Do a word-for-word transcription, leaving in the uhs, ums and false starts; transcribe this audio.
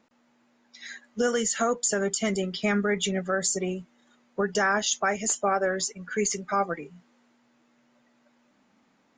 Lilly's hopes of attending Cambridge University were dashed by his father's increasing poverty.